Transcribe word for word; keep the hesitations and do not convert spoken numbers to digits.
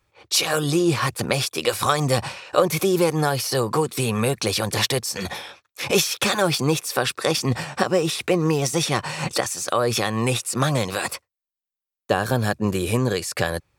Jolie hat mächtige Freunde und die werden euch so gut wie möglich unterstützen. Ich kann euch nichts versprechen, aber ich bin mir sicher, dass es euch an nichts mangeln wird.« Daran hatten die Hinrichs keine...